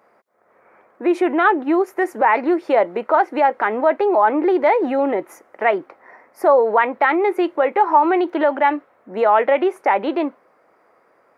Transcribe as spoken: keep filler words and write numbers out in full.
We should not use this value here because we are converting only the units, right? So one ton is equal to how many kilogram? We already studied in